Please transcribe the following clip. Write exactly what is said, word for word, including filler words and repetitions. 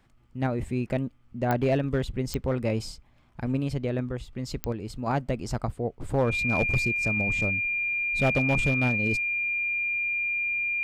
Now if we can the D'Alembert's principle guys, ang meaning sa D'Alembert's principle is moadtag isa ka force nga opposite sa motion. So atong motion man is